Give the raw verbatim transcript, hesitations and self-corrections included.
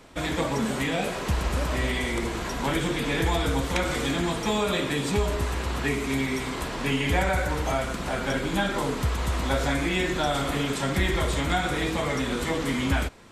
En esta oportunidad, eh, por eso que queremos demostrar que tenemos toda la intención de, que, de llegar a, a, a terminar con la sangrienta, el sangriento accionar de esta organización criminal.